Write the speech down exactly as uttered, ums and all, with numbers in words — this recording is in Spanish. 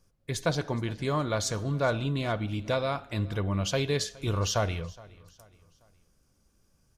Esta se convirtió en la segunda línea habilitada entre Buenos Aires y Rosario.